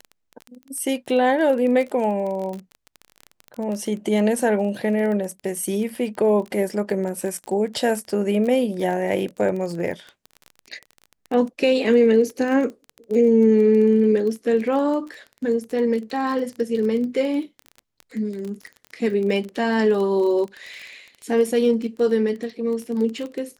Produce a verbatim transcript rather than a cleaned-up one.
Sí, claro, dime como, como si tienes algún género en específico, o qué es lo que más escuchas, tú dime y ya de ahí podemos ver. Okey, a mí me gusta, mm, me gusta el rock, me gusta el metal, especialmente, mm, heavy metal o, ¿sabes? Hay un tipo de metal que me gusta mucho que es